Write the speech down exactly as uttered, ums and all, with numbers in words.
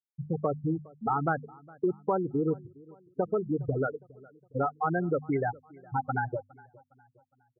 पछि भावाद उत्पल विरूप सफल युद्ध लड र अनंग पीडा स्थापना गरे।